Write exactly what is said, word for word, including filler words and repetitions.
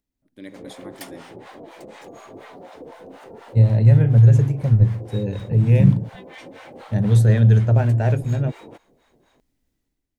الدنيا كانت ماشيه معاك ازاي؟ يا ايام المدرسه دي كانت آه، ايام. يعني بص، ايام المدرسه طبعا انت عارف ان انا